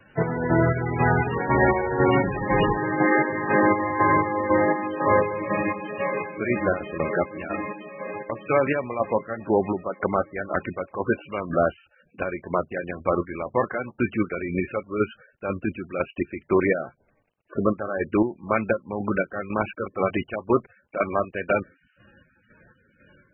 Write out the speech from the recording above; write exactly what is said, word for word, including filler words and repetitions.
Berita selengkapnya. Australia melaporkan dua puluh empat kematian akibat covid sembilan belas. Dari kematian yang baru dilaporkan, tujuh dari New South Wales dan tujuh belas di Victoria. Sementara itu, mandat menggunakan masker telah dicabut dan lantai dan